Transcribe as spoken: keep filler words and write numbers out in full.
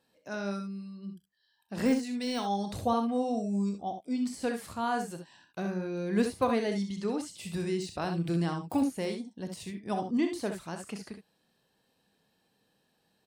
euh, résumer en trois mots ou en une seule phrase euh, le sport et la libido, si tu devais, je sais pas, nous donner un conseil là-dessus, en une seule phrase, qu'est-ce que